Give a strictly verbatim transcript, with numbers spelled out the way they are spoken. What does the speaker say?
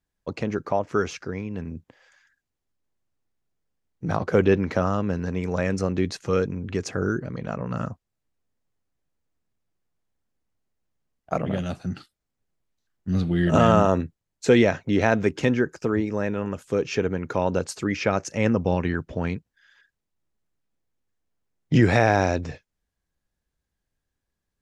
well, Kendrick called for a screen and Malco didn't come, and then he lands on dude's foot and gets hurt. I mean, I don't know. I don't I know. Got nothing. It was weird. Man. Um. So yeah, you had the Kendrick three landed on the foot, should have been called. That's three shots and the ball to your point. You had